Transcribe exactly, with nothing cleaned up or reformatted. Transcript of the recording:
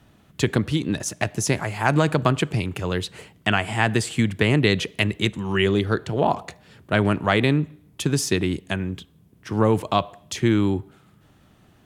to compete in this. At the same, I had like a bunch of painkillers and I had this huge bandage and it really hurt to walk. But I went right into the city and drove up to